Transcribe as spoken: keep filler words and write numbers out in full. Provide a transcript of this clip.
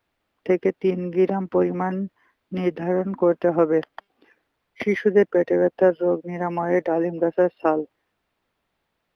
থেকে তিন গ্রাম পরিমাণ নির্ধারণ করতে হবে। শিশুদের পেটে ব্যথার রোগ নিরাময়ে ডালিম গাছের ছাল।